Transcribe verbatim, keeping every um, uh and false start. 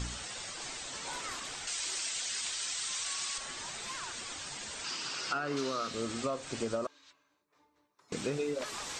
ايوه بالظبط كده. اللي هي